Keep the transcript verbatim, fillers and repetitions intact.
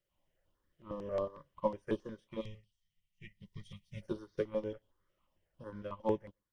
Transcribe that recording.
uh, conversations que sí que pues se se there and uh, holding.